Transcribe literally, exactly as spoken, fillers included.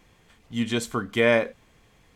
you just forget